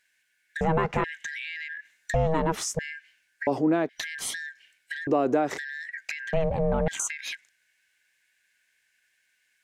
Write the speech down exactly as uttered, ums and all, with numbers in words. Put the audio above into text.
إذا ما كانت كلنا نفسنا وهناك رضا داخلي إنه نحسن